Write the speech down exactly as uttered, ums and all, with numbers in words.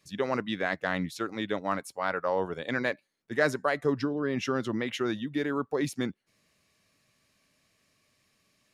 You don't want to be that guy, and you certainly don't want it splattered all over the internet. The guys at Brightco Jewelry Insurance will make sure that you get a replacement